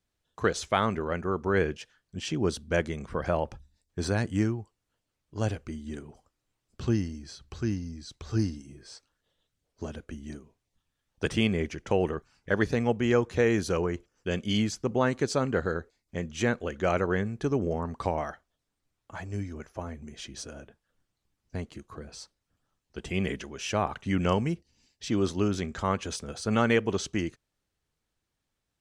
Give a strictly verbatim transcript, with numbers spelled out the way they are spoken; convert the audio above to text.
Chris found her under a bridge, and she was begging for help. "Is that you? Let it be you. Please, please, please, let it be you." The teenager told her, "Everything will be okay, Zoe," then eased the blankets under her and gently got her into the warm car. "I knew you would find me," she said. "Thank you, Chris." The teenager was shocked. "You know me?" She was losing consciousness and unable to speak.